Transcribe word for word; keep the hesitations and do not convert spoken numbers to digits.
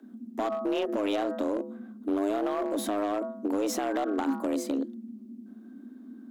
পত্নীৰ পৰিয়ালটো নয়নৰ ওচৰৰ গৈচাৰ্ডত বাস কৰিছিল।